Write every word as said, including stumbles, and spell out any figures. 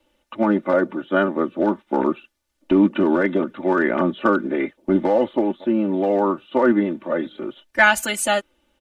twenty-five percent of its workforce due to regulatory uncertainty. We've also seen lower soybean prices. Grassley said